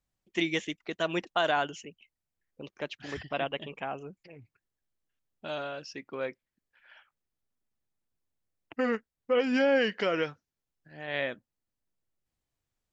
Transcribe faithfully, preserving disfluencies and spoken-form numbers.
intriga, assim, porque tá muito parado, assim. Quando fica, tipo, muito parado aqui em casa. Ah, sei como é. Mas e aí, cara? É,